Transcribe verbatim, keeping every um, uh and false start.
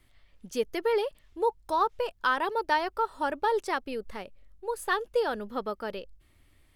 ଯେତେବେଳେ ମୁଁ କପେ ଆରାମଦାୟକ ହର୍ବାଲ୍ ଚା' ପିଉଥାଏ, ମୁଁ ଶାନ୍ତି ଅନୁଭବ କରେ।